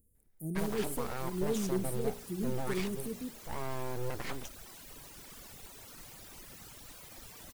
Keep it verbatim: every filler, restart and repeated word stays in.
अनावश्यक online लिंक्सवर click करण्यासाठी